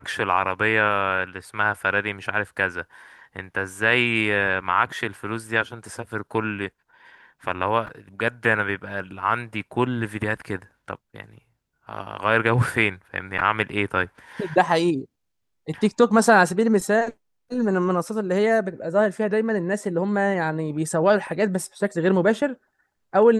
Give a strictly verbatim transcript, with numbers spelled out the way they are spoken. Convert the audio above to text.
معكش العربية اللي اسمها فراري مش عارف كذا، انت ازاي آه، معكش الفلوس دي عشان تسافر كل. فاللي هو بجد انا بيبقى عندي كل فيديوهات كده. طب يعني اغير جو فين؟ فاهمني؟ اعمل ايه طيب؟ ده حقيقي. التيك توك مثلا على سبيل المثال من المنصات اللي هي بتبقى ظاهر فيها دايما الناس اللي هم يعني بيسوقوا الحاجات بس بشكل غير مباشر، او